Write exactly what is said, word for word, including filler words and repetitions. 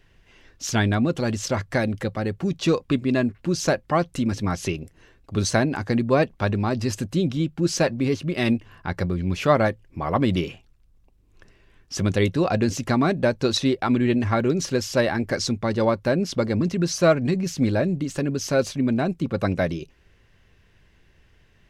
Senarai nama telah diserahkan kepada pucuk pimpinan pusat parti masing-masing. Keputusan akan dibuat pada Majlis Tertinggi Pusat B H B N akan bermesyuarat malam ini. Sementara itu, Adun Sikamat Datuk Seri Amiruddin Harun selesai angkat sumpah jawatan sebagai Menteri Besar Negeri Sembilan di Istana Besar Seri Menanti petang tadi.